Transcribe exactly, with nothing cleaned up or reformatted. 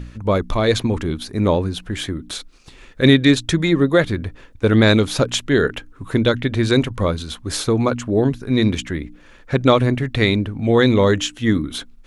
by pious motives in all his pursuits, and it is to be regretted that a man of such spirit, who conducted his enterprises with so much warmth and industry, had not entertained more enlarged views,